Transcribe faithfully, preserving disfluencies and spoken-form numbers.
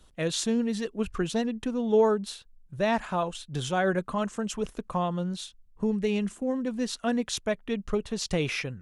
As soon as it was presented to the Lords, that House desired a conference with the Commons, whom they informed of this unexpected protestation.